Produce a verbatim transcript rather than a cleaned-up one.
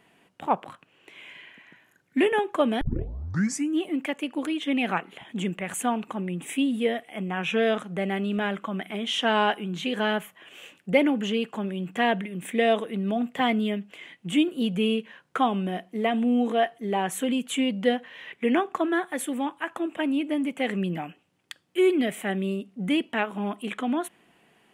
propre. Le nom commun désigne une catégorie générale d'une personne comme une fille, un nageur, d'un animal comme un chat, une girafe, d'un objet comme une table, une fleur, une montagne, d'une idée comme l'amour, la solitude. Le nom commun est souvent accompagné d'un déterminant. Une famille, des parents, il commence